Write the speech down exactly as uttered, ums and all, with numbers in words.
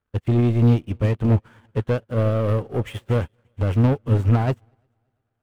телевидения, и поэтому это э, общество должно знать